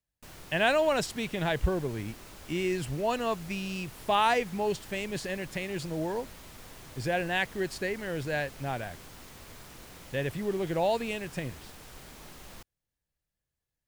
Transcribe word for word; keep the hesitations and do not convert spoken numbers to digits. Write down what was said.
and I don't want to speak in hyperbole, is one of the five most famous entertainers in the world. Is that an accurate statement or is that not accurate? That if you were to look at all the entertainers,